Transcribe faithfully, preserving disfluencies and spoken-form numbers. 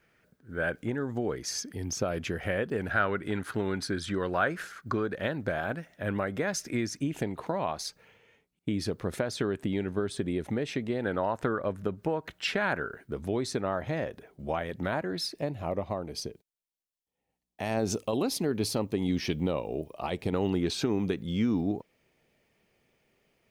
that inner voice inside your head and how it influences your life, good and bad. And my guest is Ethan Kross. He's a professor at the University of Michigan and author of the book Chatter, The Voice in Our Head, Why It Matters and How to Harness It. As a listener to Something You Should Know, I can only assume that you